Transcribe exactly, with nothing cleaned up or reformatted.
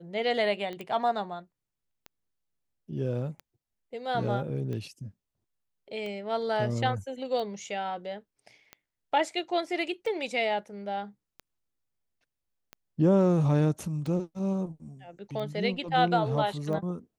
Nerelere geldik aman aman. Ya Değil mi ama? ya öyle işte. Ee, valla Tamam. şanssızlık olmuş ya abi. Başka konsere gittin mi hiç hayatında? Ya hayatımda Ya bir konsere git bilmiyorum, abi böyle Allah aşkına. hafızamı